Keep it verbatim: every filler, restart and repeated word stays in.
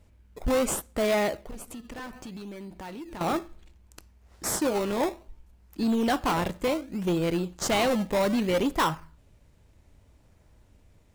queste, questi tratti di mentalità sono in una parte veri, c'è un po' di verità.